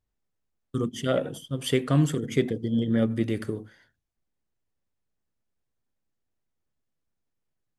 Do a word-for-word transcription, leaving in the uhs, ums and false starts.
सुरक्षा सबसे कम सुरक्षित है दिल्ली में, अब भी देखो।